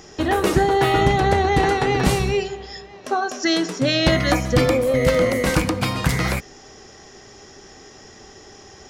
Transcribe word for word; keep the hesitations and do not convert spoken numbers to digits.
Fosse's here to stay.